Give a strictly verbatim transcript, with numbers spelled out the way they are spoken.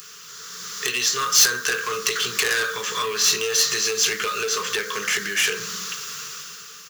It is not centered on taking care of our senior citizens regardless of their contribution.